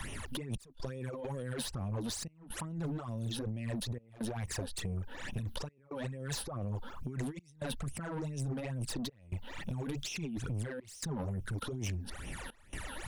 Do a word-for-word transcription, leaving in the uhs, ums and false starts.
Give to Plato or Aristotle the same fund of knowledge that man today has access to, and Plato and Aristotle would reason as profoundly as the man of today, and would achieve very similar conclusions.